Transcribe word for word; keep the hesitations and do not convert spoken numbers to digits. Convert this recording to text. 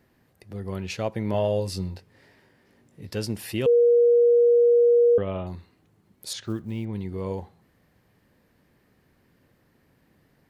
People are going to shopping malls, and it doesn't feel uh, scrutiny when you go